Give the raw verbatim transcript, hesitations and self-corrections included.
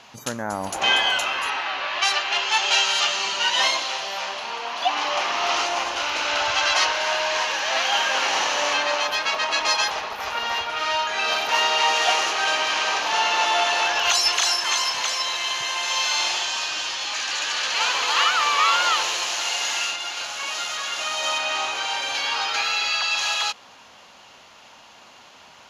for now.